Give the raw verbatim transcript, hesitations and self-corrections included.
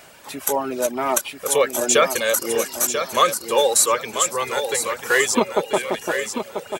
Too far into that notch. That's what I keep checking it. That's what I keep checking. Mine's dull, so I can just run that thing like crazy.